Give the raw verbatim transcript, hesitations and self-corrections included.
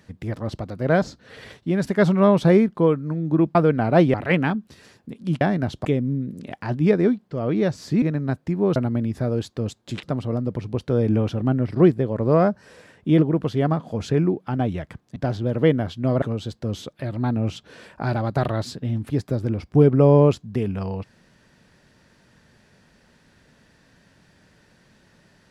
tierras patateras. Y en este caso nos vamos a ir con un grupado en Araya, Barrena, y ya en Aspa, que a día de hoy todavía siguen en activos. Han amenizado estos chicos. Estamos hablando, por supuesto, de los hermanos Ruiz de Gordoa, y el grupo se llama Joselu Anayak. Estas verbenas no habrá con estos hermanos arabatarras en fiestas de los pueblos, de los